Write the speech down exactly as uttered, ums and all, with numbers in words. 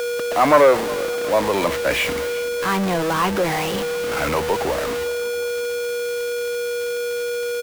I'm on a one little impression. I know library. I know bookworm.